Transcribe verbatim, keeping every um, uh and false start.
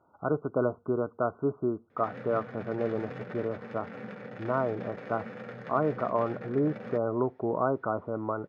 Aristoteles kirjoittaa fysiikka-teoksensa neljännessä kirjassa näin, että aika on liikkeen luku aikaisemman